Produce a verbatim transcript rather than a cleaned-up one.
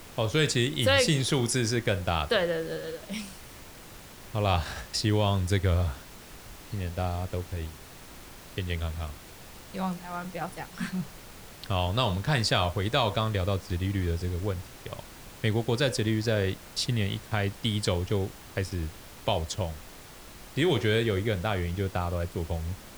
哦，所以其实隐性数字是更大的。对对对对对。好啦，希望这个今年大家都可以健健康康。希望台湾不要这样。好，那我们看一下，回到刚刚聊到殖利率的这个问题哦。美国国债殖利率在新年一开第一周就开始暴冲，其实我觉得有一个很大原因就是大家都在做空